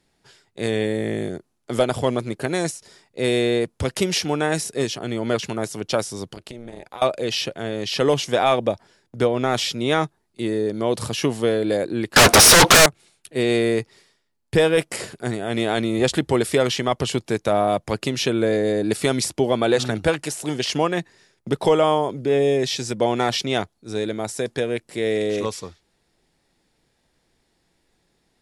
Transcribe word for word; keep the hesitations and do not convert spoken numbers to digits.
ואנחנו עוד מעט ניכנס. פרקים שמונה עשרה, אני אומר שמונה עשרה ו-תשע עשרה, זה פרקים שלוש ו-ארבע בעונה השנייה, מאוד חשוב לקראת הסוקה. פרק, אני, אני, אני, יש לי פה לפי הרשימה פשוט את הפרקים של, לפי המספור המלא שלהם, פרק עשרים ושמונה, בכל ה... שזה בעונה השנייה, זה למעשה פרק... שלוש עשרה.